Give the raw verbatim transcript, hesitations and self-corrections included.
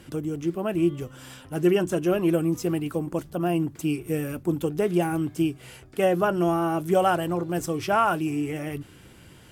Di oggi pomeriggio la devianza giovanile è un insieme di comportamenti eh, appunto devianti che vanno a violare norme sociali e